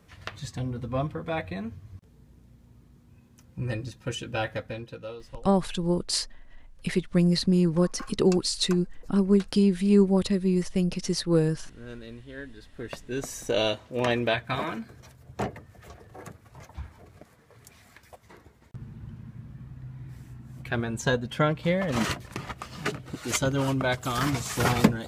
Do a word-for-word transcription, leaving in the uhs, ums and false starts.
just under the bumper back in. And then just push it back up into those holes. Afterwards, if it brings me what it ought to, I will give you whatever you think it is worth. And then in here, just push this uh, line back on. Come inside the trunk here and put this other one back on, this line right